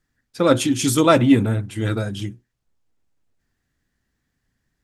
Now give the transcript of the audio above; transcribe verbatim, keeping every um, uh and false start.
Sei lá, te, te isolaria, né? De verdade.